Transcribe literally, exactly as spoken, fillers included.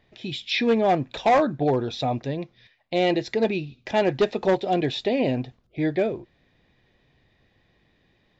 he's chewing on cardboard or something, and it's going to be kind of difficult to understand. Here goes.